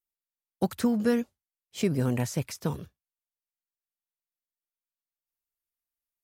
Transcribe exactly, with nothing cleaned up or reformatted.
Oktober tjugohundrasexton.